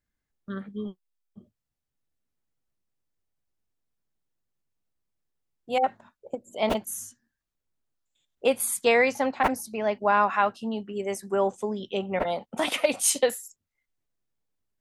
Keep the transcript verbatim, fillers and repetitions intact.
Mhm. Yep. It's and it's it's scary sometimes to be like, wow, how can you be this willfully ignorant? Like I just